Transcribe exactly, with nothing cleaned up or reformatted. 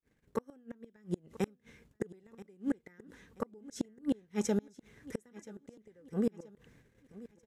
có hơn năm mươi ba nghìn em, từ mười lăm đến mười tám có bốn mươi chín nghìn hai trăm em. Thời gian tiêm từ đầu tháng mười một.